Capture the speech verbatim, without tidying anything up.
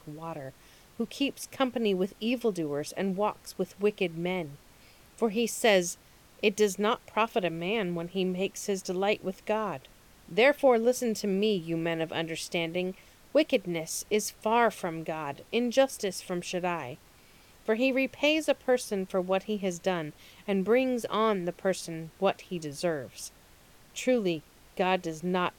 water, who keeps company with evildoers and walks with wicked men. For he says, it does not profit a man when he makes his delight with God. Therefore listen to me, you men of understanding. Wickedness is far from God, injustice from Shaddai. For he repays a person for what he has done, and brings on the person what he deserves. Truly, God does not